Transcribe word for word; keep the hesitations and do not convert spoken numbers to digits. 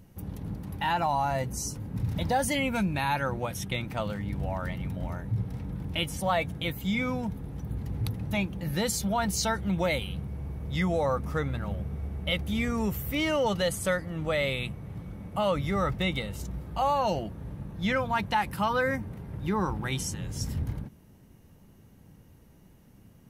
at odds. It doesn't even matter what skin color you are anymore. It's like, if you think this one certain way, you are a criminal. If you feel this certain way, oh, you're a bigot. Oh, you don't like that color? You're a racist.